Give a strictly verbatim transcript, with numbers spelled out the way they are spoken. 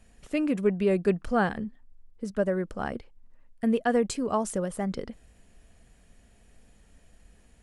"I think it would be a good plan," his brother replied, and the other two also assented.